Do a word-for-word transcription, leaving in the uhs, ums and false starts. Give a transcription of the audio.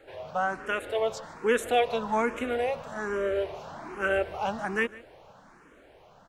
But afterwards, we started working on it, uh, uh, and, and then